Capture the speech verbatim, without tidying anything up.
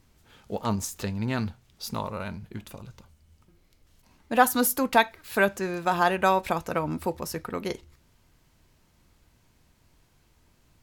och ansträngningen snarare än utfallet då. Rasmus, stort tack för att du var här idag och pratade om fotbollspsykologi.